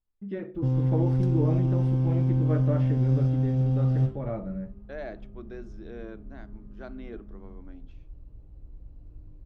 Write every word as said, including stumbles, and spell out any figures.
Porque tu, tu falou fim do ano, então suponho que tu vai estar chegando aqui dentro da temporada, né? É, tipo, dez... é, né, janeiro, provavelmente.